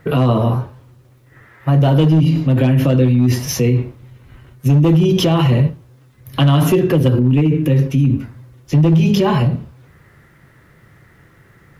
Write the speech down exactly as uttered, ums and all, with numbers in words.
Uh, my Dadaji, my grandfather used to say, जिंदगी क्या है अनासिर का ज़हूरे तरतीब. जिंदगी क्या है